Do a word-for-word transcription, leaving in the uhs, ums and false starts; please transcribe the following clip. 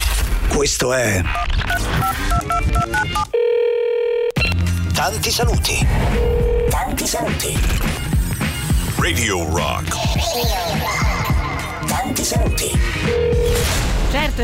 Questo è Tanti saluti. Tanti saluti. Radio Rock. Radio Rock. Tanti saluti. Certo.